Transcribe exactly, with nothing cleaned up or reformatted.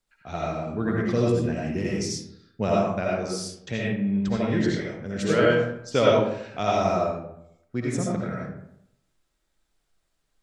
uh, we're going to be closed in ninety days. Well, that was ten, twenty years ago, and they're still right. So uh, we did something right.